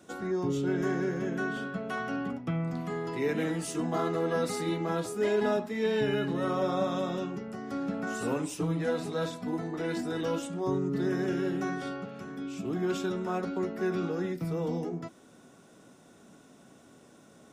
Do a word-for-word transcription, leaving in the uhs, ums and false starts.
Dioses tienen en su mano las cimas de la tierra, son suyas las cumbres de los montes, suyo es el mar porque él lo hizo.